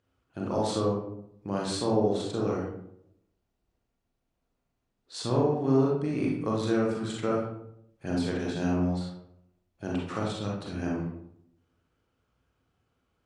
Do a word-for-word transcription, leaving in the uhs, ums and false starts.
and also my soul stiller. So will it be, O Zarathustra, answered his animals, and pressed up to him.